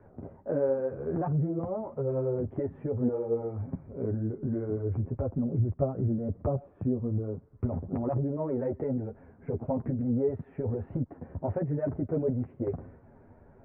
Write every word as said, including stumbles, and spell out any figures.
Euh, L'argument euh, qui est sur le, le, le je ne sais pas, non, il n'est pas, il n'est pas sur le plan. Non, l'argument, il a été, je crois, publié sur le site. En fait, je l'ai un petit peu modifié.